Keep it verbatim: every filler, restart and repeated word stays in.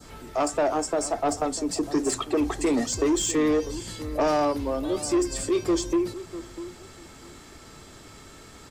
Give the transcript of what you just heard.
Asta, asta, asta am simțit că discutăm cu tine, știi? Și um, nu ți este frică, știi?